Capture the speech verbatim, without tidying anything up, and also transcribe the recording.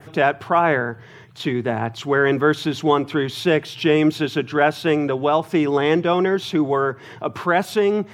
at prior to that, where in verses one through six, James is addressing the wealthy landowners who were oppressing